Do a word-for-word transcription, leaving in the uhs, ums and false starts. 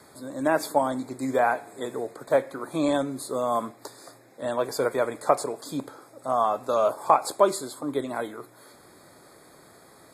and that's fine. You could do that. It will protect your hands, um, and like I said, if you have any cuts, it will keep uh, the hot spices from getting out of your